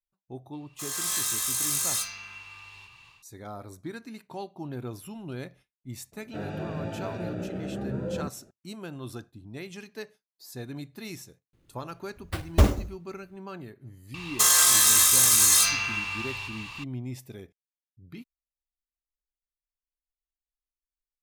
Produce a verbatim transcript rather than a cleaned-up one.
около четири часа сутринта. Сега, разбирате ли колко неразумно е изтеглянето на началния училищен час именно за тинейджерите в седем и трийсет? Това, на което преди минути ви обърнах внимание. Вие, уважаеми учители, директори и министре, бих